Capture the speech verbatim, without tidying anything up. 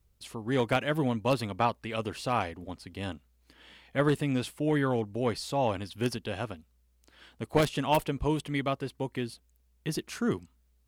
for real got everyone buzzing about the other side once again. Everything this four-year-old boy saw in his visit to heaven. The question often posed to me about this book is, is it true?